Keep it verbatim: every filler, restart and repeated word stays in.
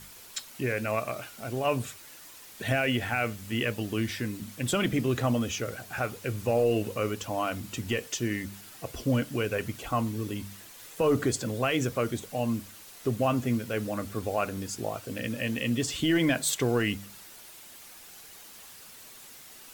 Yeah, no, I, I love how you have the evolution, and so many people who come on this show have evolved over time to get to a point where they become really focused and laser focused on the one thing that they want to provide in this life. And, and, and, and just hearing that story